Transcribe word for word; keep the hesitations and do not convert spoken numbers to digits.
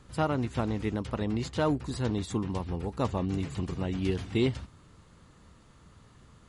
Tsara ny fanendrenan'ny Praiministra ho kosa ny solombavavoaka avy amin'ny vondrona I R D.